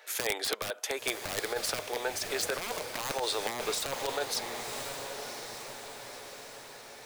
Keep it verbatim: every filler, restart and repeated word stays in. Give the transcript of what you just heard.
things about taking vitamin supplements is that all the bottles of all the supplements